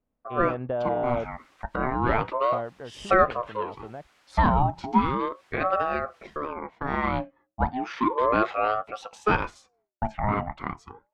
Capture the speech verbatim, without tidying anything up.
And, uh, yeah, are, are two weeks from now, so next... So, today, we're going to clarify what you should be measuring for success with your advertising.